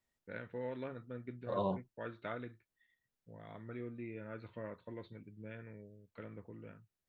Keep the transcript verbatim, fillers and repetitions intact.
فاهم؟ فهو والله ندمان جدا على اه. الدرينك وعايز يتعالج، وعمال يقول لي انا عايز أخ- اتخلص من الادمان والكلام ده كله يعني.